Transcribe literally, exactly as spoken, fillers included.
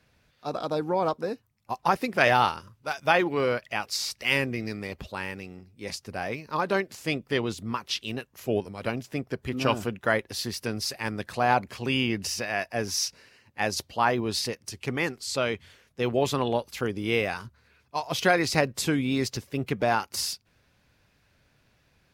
Are, are they right up there? I think they are. They were outstanding in their planning yesterday. I don't think there was much in it for them. I don't think the pitch no. offered great assistance, and the cloud cleared as as play was set to commence. So there wasn't a lot through the air. Australia's had two years to think about